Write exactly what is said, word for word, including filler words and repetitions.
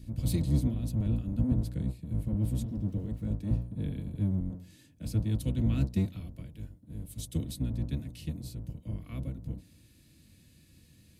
præcis lige så meget som alle andre mennesker, ikke? For hvorfor skulle du dog ikke være det? Øh, øh, altså, det, jeg tror, det er meget det arbejde. Øh, forståelsen af det, den erkendelse og arbejde på.